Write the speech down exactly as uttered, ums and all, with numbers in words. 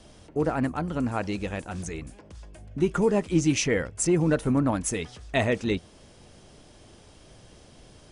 oder einem anderen H D-Gerät ansehen. Die Kodak EasyShare C hundertfünfundneunzig, erhältlich